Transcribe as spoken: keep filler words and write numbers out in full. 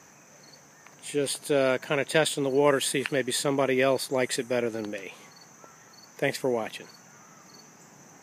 Just uh, kind of testing the water, see if maybe somebody else likes it better than me. Thanks for watching.